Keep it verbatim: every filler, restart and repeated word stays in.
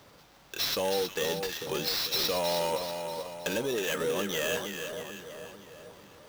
Saul did was Saul eliminated everyone, yeah.